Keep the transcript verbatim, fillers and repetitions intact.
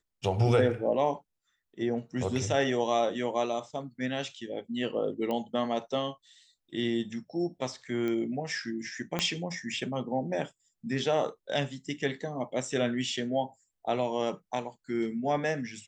Genre Ouais, bourré. voilà. Et en plus de Ok. ça, il y aura, il y aura la femme de ménage qui va venir euh, le lendemain matin. Et du coup, parce que moi, je suis, je suis pas chez moi, je suis chez ma grand-mère. Déjà, inviter quelqu'un à passer la nuit chez moi, alors, euh, alors que moi-même, je